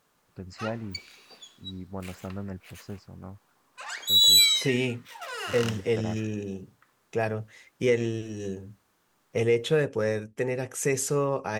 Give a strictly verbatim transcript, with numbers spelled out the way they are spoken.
potencial y, y bueno, estando en el proceso, ¿no? Entonces, Sí, es el, esperar. el, claro, y el, el hecho de poder tener acceso a